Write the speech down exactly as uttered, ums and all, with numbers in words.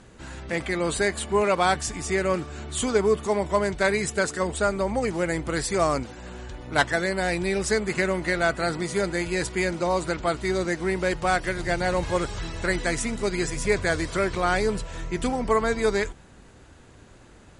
en que los ex quarterbacks hicieron su debut como comentaristas, causando muy buena impresión. La cadena y Nielsen dijeron que la transmisión de E S P N dos del partido de Green Bay Packers ganaron por treinta y cinco a diecisiete a Detroit Lions y tuvo un promedio de